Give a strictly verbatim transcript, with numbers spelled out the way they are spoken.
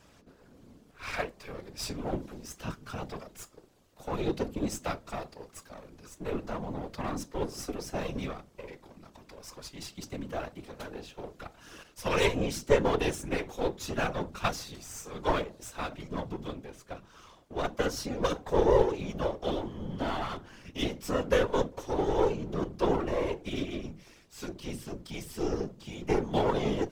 はい、というわけで四分音符にスタッカートがつく。こういう時にスタッカートを使うんですね。歌物をトランスポーズする際には、えー、こんなことを少し意識してみたらいかがでしょうか。それにしてもですね、こちらの歌詞すごい。サビの部分ですか。私は恋の女、いつでも恋の奴隷、好き好き好きで燃え